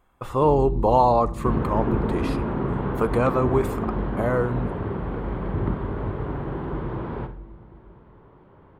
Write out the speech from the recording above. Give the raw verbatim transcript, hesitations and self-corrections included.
Though barred from competition, together with Aaron